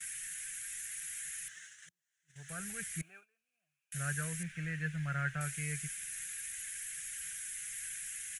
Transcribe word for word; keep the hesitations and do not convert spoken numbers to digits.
भोपाल में कोई किले वाले नहीं है राजाओं के किले जैसे मराठा के कि...